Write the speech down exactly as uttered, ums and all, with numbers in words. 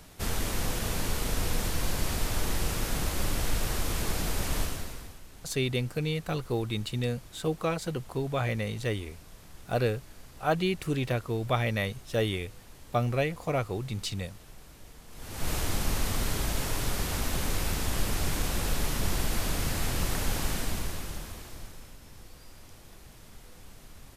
गासै देंखोनि तालखौ दिन्थिनो चौका सोदोबखौ बाहायनाय जायो, आरो आदि-धुरिथाखौ बाहायनाय जायो बांद्राय खराखौ दिन्थिनो।